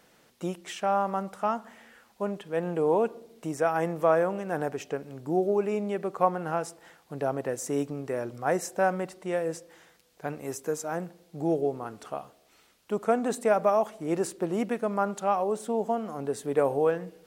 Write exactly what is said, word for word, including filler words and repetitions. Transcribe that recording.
Diksha-Mantra. Und wenn du diese Einweihung in einer bestimmten Guru-Linie bekommen hast und damit der Segen der Meister mit dir ist, dann ist es ein Guru-Mantra. Du könntest dir aber auch jedes beliebige Mantra aussuchen und es wiederholen,